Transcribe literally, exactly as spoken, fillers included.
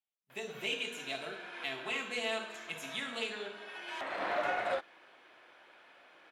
Then they get together, and wham bam, it's a year later.